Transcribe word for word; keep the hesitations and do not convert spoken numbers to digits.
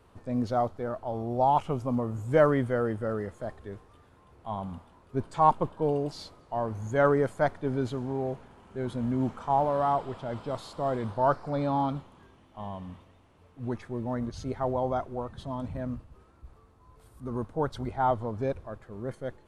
things out there. A lot of them are very, very, very effective. Um, the topicals are very effective as a rule. There's a new collar out, which I've just started Barkley on, um, which we're going to see how well that works on him. The reports we have of it are terrific.